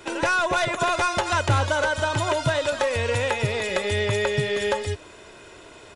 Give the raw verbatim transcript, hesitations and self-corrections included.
వైభవంగా తదరథము బయలుదేరే